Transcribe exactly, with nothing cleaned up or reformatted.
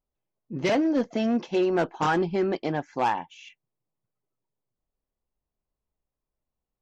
Then the thing came upon him in a flash.